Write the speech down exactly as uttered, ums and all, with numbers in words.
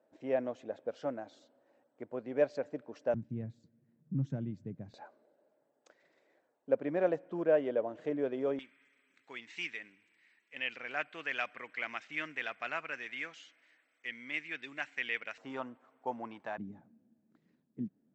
ancianos y las personas que por diversas circunstancias no salís de casa. La primera lectura y el Evangelio de hoy coinciden en el relato de la proclamación de la palabra de Dios en medio de una celebración comunitaria. El